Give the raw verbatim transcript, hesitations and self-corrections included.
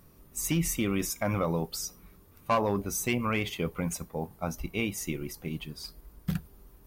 C-series envelopes follow the same ratio principle as the A-series pages.